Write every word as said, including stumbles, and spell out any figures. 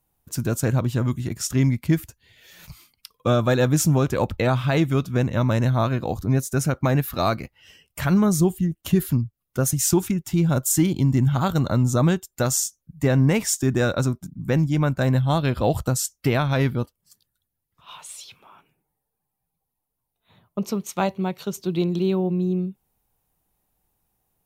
Zu der Zeit habe ich ja wirklich extrem gekifft, äh, weil er wissen wollte, ob er high wird, wenn er meine Haare raucht. Und jetzt deshalb meine Frage, kann man so viel kiffen, dass sich so viel T H C in den Haaren ansammelt, dass der Nächste, der, also wenn jemand deine Haare raucht, dass der high wird? Oh, Simon. Und zum zweiten Mal kriegst du den Leo-Meme.